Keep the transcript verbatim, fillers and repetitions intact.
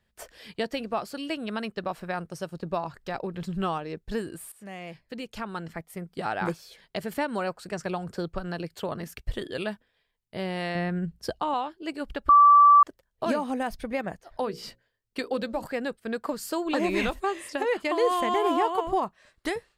Jag tänker bara, så länge man inte bara förväntar sig att få tillbaka ordinarie pris. Nej. För det kan man faktiskt inte göra. Nej. För fem år är också ganska lång tid på en elektronisk pryl. Ehm, så ja, lägga upp det på... Oj. Jag har löst problemet. Oj. Gud, och det bara sken upp för nu kom solen in genom fönstret. Jag vet, jag lyser. Nej, jag kom på. Du,